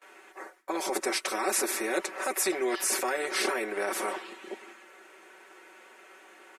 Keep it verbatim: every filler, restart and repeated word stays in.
auch auf der Straße fährt, hat sie nur zwei Scheinwerfer.